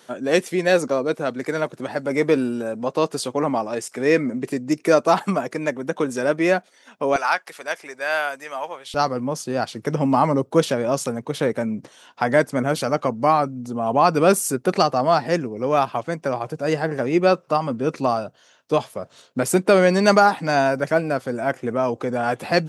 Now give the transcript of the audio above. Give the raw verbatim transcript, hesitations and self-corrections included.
لقيت في ناس جربتها قبل كده. انا كنت بحب اجيب البطاطس واكلها مع الايس كريم، بتديك كده طعم اكنك بتاكل زلابيا. هو العك في الاكل ده دي معروفه في الشعب المصري، عشان كده هم عملوا الكشري. اصلا الكشري كان حاجات ملهاش علاقه ببعض مع بعض، بس بتطلع طعمها حلو، اللي هو حرفيا انت لو حطيت اي حاجه غريبه الطعم بيطلع تحفه. بس انت بما اننا بقى احنا دخلنا في الاكل بقى وكده، هتحب